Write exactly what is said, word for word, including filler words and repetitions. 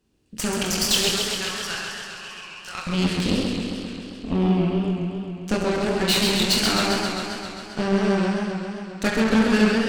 Cały czas ustrzeliło pieniądze. To miękki. To była taka śmierć, ale tak naprawdę